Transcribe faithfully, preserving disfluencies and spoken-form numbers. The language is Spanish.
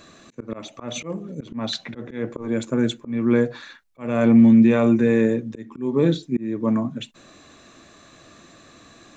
de traspaso. Es más, creo que podría estar disponible para el Mundial de, de Clubes y bueno, esto